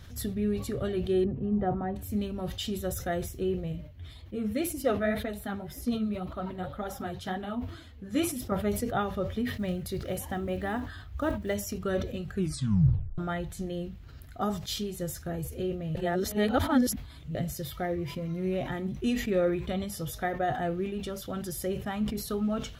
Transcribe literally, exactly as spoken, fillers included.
to be with you all again in the mighty name of Jesus Christ. Amen. If this is your very first time of seeing me or coming across my channel, this is Prophetic Hour of Upliftment with Esther Mega. God bless you. God increase you. In the mighty name of Jesus Christ. Amen. Yeah, and subscribe if you're new here, and if you're a returning subscriber, I really just want to say thank you so much